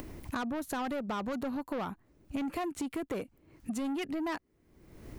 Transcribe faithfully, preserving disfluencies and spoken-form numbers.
ᱟᱵᱚ ᱥᱟᱣᱨᱮ ᱵᱟᱵᱚ ᱫᱚᱦᱚ ᱠᱚᱣᱟ, ᱮᱱᱠᱷᱟᱱ ᱪᱤᱠᱟᱹᱛᱮ ᱡᱮᱜᱮᱫ ᱨᱮᱱᱟᱜ